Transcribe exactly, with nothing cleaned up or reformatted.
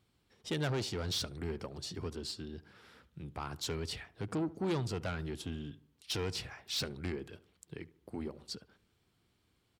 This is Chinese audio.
现在会喜欢省略东西，或者是嗯把它遮起来。雇雇佣者当然就是遮起来、省略的，对，雇佣者。